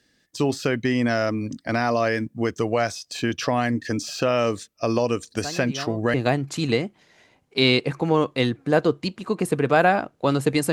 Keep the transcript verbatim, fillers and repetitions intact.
It's also been um, an ally in, with the West to try and conserve a lot of the central range. En Chile eh, es como el plato típico que se prepara cuando se piensa